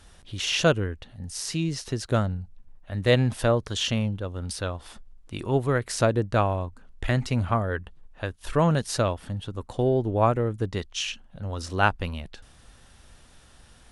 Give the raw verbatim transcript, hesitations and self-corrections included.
He shuddered and seized his gun, and then felt ashamed of himself. The overexcited dog, panting hard, had thrown itself into the cold water of the ditch and was lapping it.